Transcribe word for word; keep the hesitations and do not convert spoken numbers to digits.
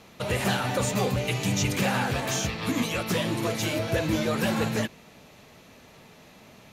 Tehát az mond egy kicsit káros. Mi a trend vagy éppen mi a rendben?